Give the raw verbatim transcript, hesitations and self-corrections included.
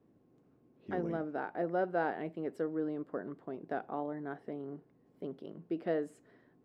healing. I love that. I love that. And I think it's a really important point, that all or nothing thinking, because